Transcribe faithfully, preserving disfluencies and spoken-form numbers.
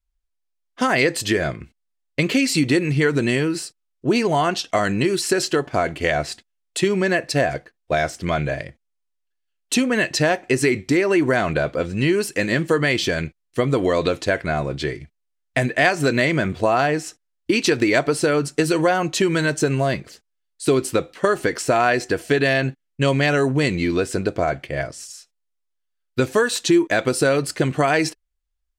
Hi, it's Jim. In case you didn't hear the news, we launched our new sister podcast, Two Minute Tech, last Monday. Two Minute Tech is a daily roundup of news and information from the world of technology. And as the name implies, each of the episodes is around two minutes in length, so it's the perfect size to fit in no matter when you listen to podcasts. The first two episodes comprised